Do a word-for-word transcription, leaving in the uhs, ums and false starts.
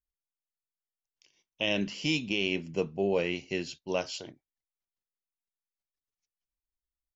And he gave the boy his blessing.